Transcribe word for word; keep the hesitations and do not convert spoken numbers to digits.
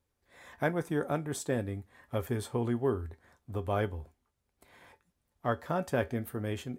and with your understanding of His holy word, the Bible. Our contact information